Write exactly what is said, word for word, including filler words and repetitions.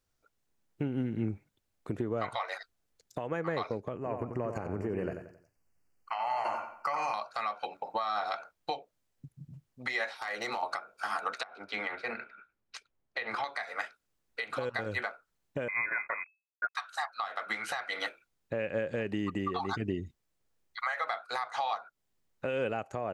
อืมอืมอืมคุณฟิลว่าเอาก่อนเลยครับอ๋อไม่ไม่เอาก่อนเลย ผมก็รอคุณรอถามคุณฟิลนี่แหละอ๋อก็สำหรับผมผมว่าพวกเบียร์ไทยนี่เหมาะกับอาหารรสจัดจริงๆอย่างเช่นเอ็นข้อไก่ไหมเอ็นเออข้อไก่ที่แบบเออแซ่บๆหน่อยแบบวิงแซ่บอย่างเงี้ยเออเออเออดีดีอันนี้ก็ดีหรือไม่ก็แบบลาบทอดเออลาบทอด